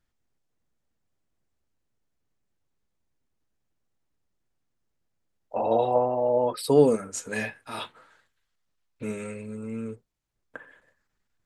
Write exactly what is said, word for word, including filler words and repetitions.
ああ、そうなんですね。あ、うーん。